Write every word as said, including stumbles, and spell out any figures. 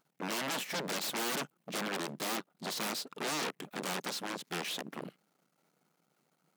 lands چھُ دسوار جنوری دہ زٕ ساس ٲٹھ عدالتس منٛز پیش سپدُن